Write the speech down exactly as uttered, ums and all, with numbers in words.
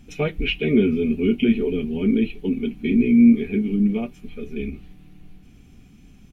Zweig und Stängel sind rötlich oder bräunlich und mit wenigen hellgrünen Warzen versehen.